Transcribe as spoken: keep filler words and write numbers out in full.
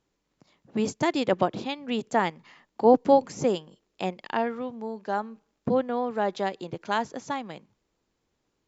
we studied about Henry Tan Goh Poh Seng and Arumugam Ponnu Rajah in the class assignment